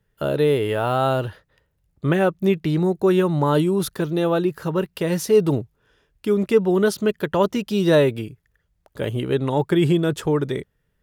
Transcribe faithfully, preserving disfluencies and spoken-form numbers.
अरे यार, मैं अपनी टीमों को यह मायूस करने वाली खबर कैसे दूँ कि उनके बोनस में कटौती की जाएगी? कहीं वे नौकरी ही न छोड़ दें।